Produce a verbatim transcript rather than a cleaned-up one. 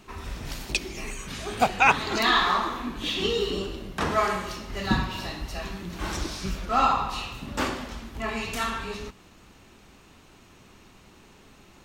Now, he runs the lunch centre, but, now he's not, he's